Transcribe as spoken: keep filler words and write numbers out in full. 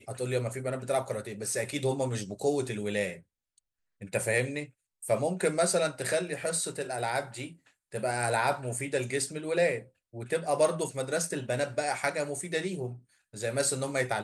هتقول لي ما في بنات بتلعب كاراتيه، بس اكيد هم مش بقوه الولاد. انت فاهمني؟ فممكن مثلا تخلي حصة الالعاب دي تبقى العاب مفيدة لجسم الولاد، وتبقى برضه في مدرسة البنات بقى حاجة مفيدة ليهم، زي مثلا ان هم يتعلموا